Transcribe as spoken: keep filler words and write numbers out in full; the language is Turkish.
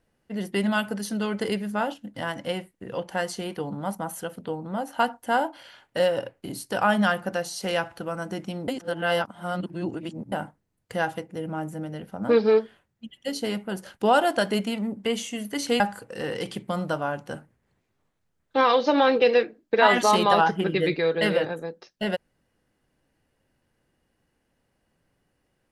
Biliriz. Benim arkadaşın da orada evi var. Yani ev, otel şeyi de olmaz, masrafı da olmaz. Hatta e, işte aynı arkadaş şey yaptı bana, dediğim gibi Raya Handu'yu ya, kıyafetleri, malzemeleri Hı falan. hı. Bir de şey yaparız. Bu arada dediğim beş yüzde şey e, ekipmanı da vardı. Ha, o zaman gene Her biraz daha şey mantıklı gibi dahildi. görünüyor. Evet. Evet. Evet.